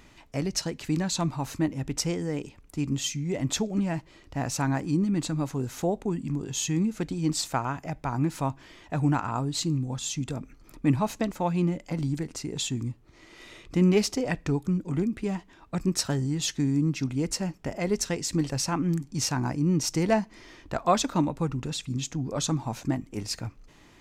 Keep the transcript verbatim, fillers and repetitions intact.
Alle tre kvinder, som Hoffmann er betaget af. Det er den syge Antonia, der er sangerinde, men som har fået forbud imod at synge, fordi hendes far er bange for, at hun har arvet sin mors sygdom. Men Hoffmann får hende alligevel til at synge. Den næste er dukken Olympia, og den tredje skøen Giulietta, der alle tre smelter sammen i sangerinden Stella, der også kommer på Luthers Svinestue, og som Hoffmann elsker.